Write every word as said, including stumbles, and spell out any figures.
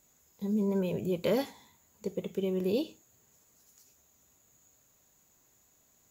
මෙන්න මේ විදිහට දෙපිට පිරවිලි